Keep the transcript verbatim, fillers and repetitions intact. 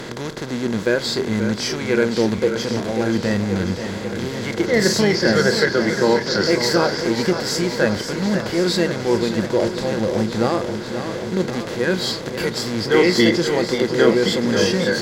go to the university and they'd show you around all the bits you're not allowed in, and you get yeah, to the see places where they said there'll be corpses. Exactly, you get to see things, but no one cares anymore when you've got a toilet like that. Nobody cares. The kids these days, they just want to look over someone's shit.